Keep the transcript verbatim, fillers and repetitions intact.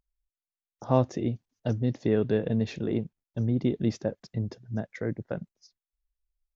Harty, a midfielder initially, immediately stepped into the Metro defence.